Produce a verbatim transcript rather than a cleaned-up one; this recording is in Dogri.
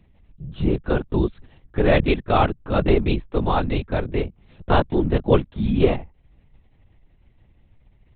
जेकर तुस क्रेडिट कार्ड कदे भी इस्तेमाल नहीं करदे तां तुंदे कोल की है?